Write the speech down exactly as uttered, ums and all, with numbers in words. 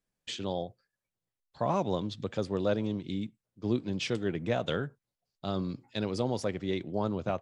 problems because we're letting him eat gluten and sugar together. Um, and it was almost like if he ate one without